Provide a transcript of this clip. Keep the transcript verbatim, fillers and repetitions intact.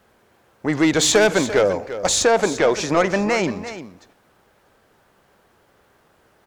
We read a servant girl. A servant girl, she's not even named.